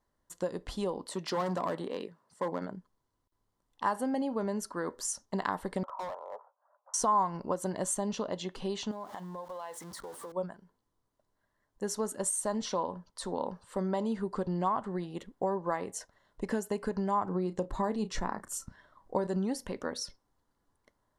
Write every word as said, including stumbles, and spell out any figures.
the appeal to join the R D A for women. As in many women's groups in African colonies, song was an essential educational and mobilizing tool for women. This was an essential tool for many who could not read or write because they could not read the party tracts or the newspapers.